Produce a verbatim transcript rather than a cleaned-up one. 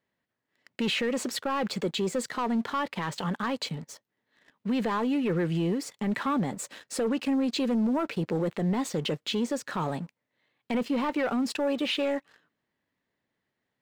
Be sure to subscribe to the Jesus Calling podcast on iTunes. We value your reviews and comments so we can reach even more people with the message of Jesus Calling. And if you have your own story to share,